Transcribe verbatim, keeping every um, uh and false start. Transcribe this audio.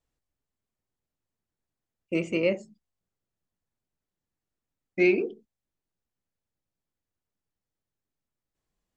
Sí, sí es. Sí.